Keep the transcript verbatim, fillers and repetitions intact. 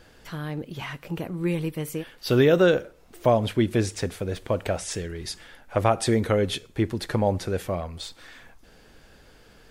Time, yeah, it can get really busy. So the other farms we visited for this podcast series have had to encourage people to come onto their farms.